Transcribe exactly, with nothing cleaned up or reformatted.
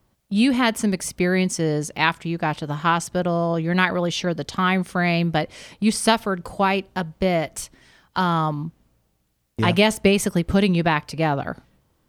You had some experiences after you got to the hospital. You're not really sure the time frame, but you suffered quite a bit. Um, yeah. I guess basically putting you back together.